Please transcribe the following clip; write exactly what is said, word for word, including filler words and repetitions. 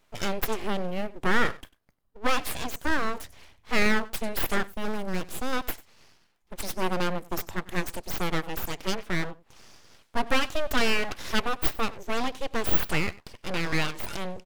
and to her new book, which is called How to Stop Feeling Like Sex, which is where the name of this podcast episode obviously came from. We're breaking down habits that really keep us stuck in our lives and